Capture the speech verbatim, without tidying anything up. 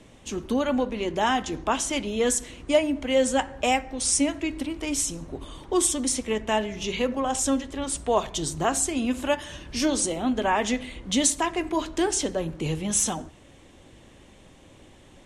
Estrutura, Mobilidade, Parcerias e a empresa Eco cento e trinta e cinco. O subsecretário de Regulação de Transportes da CEINFRA, José Andrade, destaca a importância da intervenção.